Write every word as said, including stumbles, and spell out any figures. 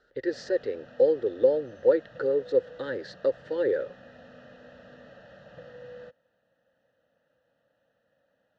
It is setting all the long white curves of ice afire.